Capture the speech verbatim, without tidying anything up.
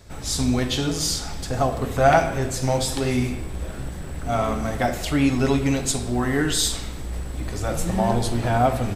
some witches to help with that. It's mostly, um, I got three little units of warriors because that's the models we have. And